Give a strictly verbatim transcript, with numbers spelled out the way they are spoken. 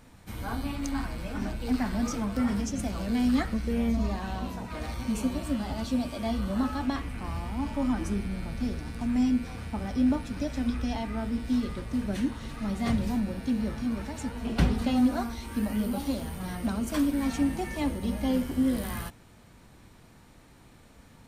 Em cảm ơn chị Ngọc Quyên vì chia sẻ ngày hôm nay nhé. Ok. Thì uh, mình xin phép dừng lại livestream tại đây. Nếu mà các bạn có câu hỏi gì thì mình có thể comment hoặc là inbox trực tiếp cho đê ca Eyebrow Beauty để được tư vấn. Ngoài ra nếu mà muốn tìm hiểu thêm về các dịch vụ của đê ca nữa thì mọi người có thể đón xem những livestream tiếp theo của đê ca cũng như là